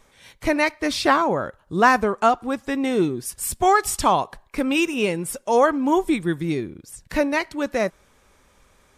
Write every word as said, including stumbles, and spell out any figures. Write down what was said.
Connect the Shower, lather up with the news, sports talk, comedians, or movie reviews. Connect with that